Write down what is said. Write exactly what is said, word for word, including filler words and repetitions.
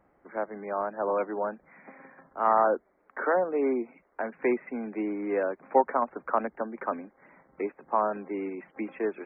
for having me on. Hello, everyone. Uh, currently, I'm facing the uh, four counts of conduct unbecoming based upon the speeches or